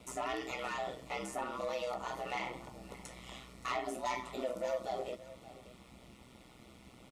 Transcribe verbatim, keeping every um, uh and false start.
son and my and some loyal other men. I was left in a rowboat.